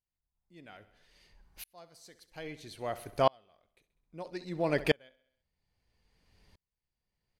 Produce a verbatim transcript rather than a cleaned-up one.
you know, five or six pages worth of dialogue. Not that you want to get it